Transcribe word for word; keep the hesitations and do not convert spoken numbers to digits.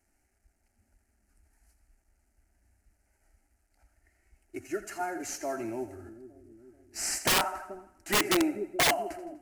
If you're tired of starting over, stop giving up.